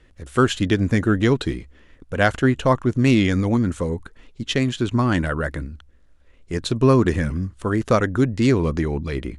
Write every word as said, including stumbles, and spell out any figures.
At first he didn't think her guilty, but after he talked with me and the womenfolk, he changed his mind, I reckon. It's a blow to him, for he thought a good deal of the old lady.